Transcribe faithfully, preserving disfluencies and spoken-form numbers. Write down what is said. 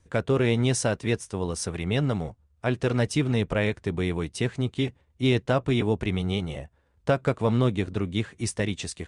которое не соответствовало современному, альтернативные проекты боевой техники и этапы его применения, так как во многих других исторических